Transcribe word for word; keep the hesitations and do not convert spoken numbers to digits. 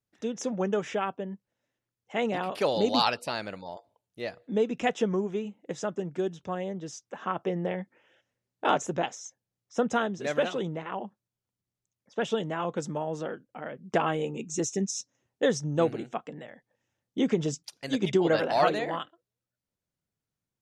do some window shopping, hang you out. Kill maybe, a lot of time at a mall. Yeah. Maybe catch a movie if something good's playing. Just hop in there. Oh, it's the best. Sometimes, especially know. now, especially now because malls are, are a dying existence. There's nobody mm-hmm. fucking there. You can just and you can do whatever the hell there, you want.